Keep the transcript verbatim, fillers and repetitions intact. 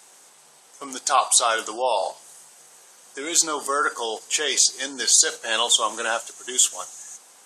from the top side of the wall. There is no vertical chase in this S I P panel, so I'm going to have to produce one.